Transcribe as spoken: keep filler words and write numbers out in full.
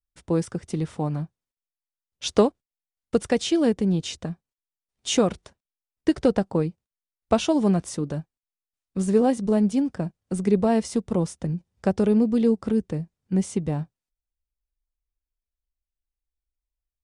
в поисках телефона. Что? Подскочило это нечто. Черт! Ты кто такой? Пошел вон отсюда. Взвелась блондинка, сгребая всю простынь, которой мы были укрыты, на себя.